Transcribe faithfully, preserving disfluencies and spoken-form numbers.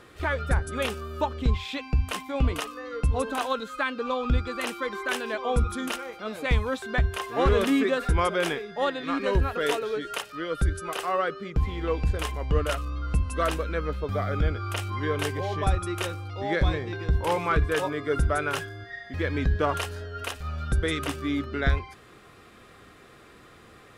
Character, you ain't fucking shit. You feel me? Hold tight all the standalone niggas, ain't afraid to stand on their own too. You know what I'm saying? Respect all Real the leaders. Six, my Bennett. All the not leaders, no not the followers. Shit. Real six, my R I P T-Loke sent my brother. Gone but never forgotten, innit? Real nigga all shit. My niggas, all you get my me? Niggas. All my dead all niggas banner. You get me? Dust. Baby D blank.